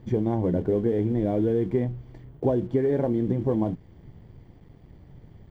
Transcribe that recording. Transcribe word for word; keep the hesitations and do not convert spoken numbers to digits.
mencionas, ¿verdad? Creo que es innegable de que cualquier herramienta informática